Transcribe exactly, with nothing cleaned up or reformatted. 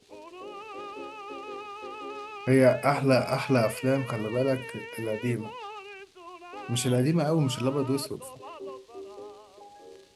هي احلى احلى افلام، خلي بالك القديمه، مش القديمه قوي، مش الابيض واسود.